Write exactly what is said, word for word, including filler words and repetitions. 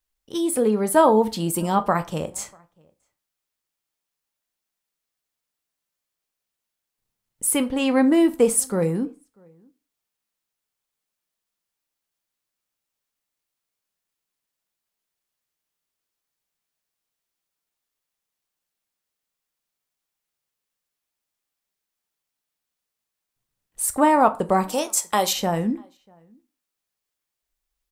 Easily resolved using our bracket. Simply remove this screw square up the bracket as shown.